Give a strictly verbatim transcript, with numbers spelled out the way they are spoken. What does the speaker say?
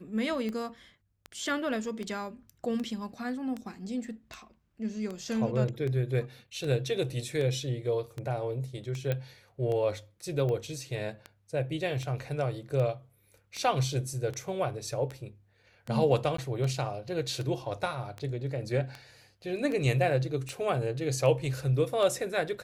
没有一个相对来说比较公平和宽松的环境去讨，就是有深入的。对对对，是的，这个的确是一个很大的问题。就是我记得我之前在 B 站上看到一个上世纪的春晚的小品，然后我当时我就傻了，这个尺度好大啊，这个就感觉就是那个年代的这个春晚的这个小品，很多放到现在就